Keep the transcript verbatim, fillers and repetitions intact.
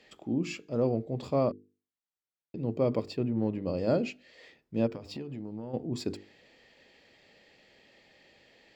se couchent, alors on comptera non pas à partir du moment du mariage, mais à partir du moment où cette